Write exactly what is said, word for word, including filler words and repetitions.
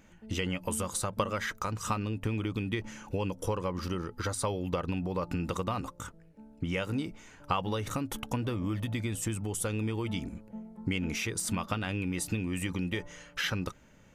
және ұзақ сапарға шыққан ханның төңірегінде оны қорғап жүрер жасауылдарының болатындығы да анық. Яғни, Абылай хан тұтқында өлді деген сөз болса әңгіме ғой деймін. Меніңше, Смақан әңгімесінің өзегінде шындық